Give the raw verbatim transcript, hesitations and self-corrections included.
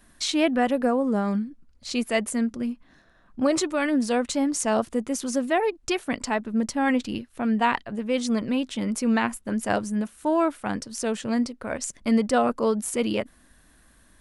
"She had better go alone," she said simply. Winterbourne observed to himself that this was a very different type of maternity from that of the vigilant matrons who massed themselves in the forefront of social intercourse in the dark old city.